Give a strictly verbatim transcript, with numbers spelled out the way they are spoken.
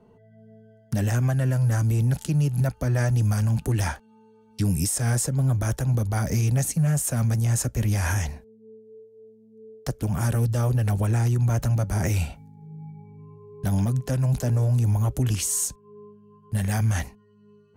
Nalaman na lang namin na kinidnap pala ni Manong Pula yung isa sa mga batang babae na sinasama niya sa peryahan. Tatlong araw daw na nawala yung batang babae. Nang magtanong-tanong yung mga pulis, nalaman